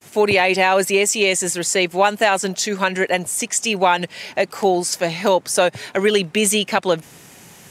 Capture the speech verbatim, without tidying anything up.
forty-eight hours, the S E S has received one thousand two hundred sixty-one calls for help. So a really busy couple of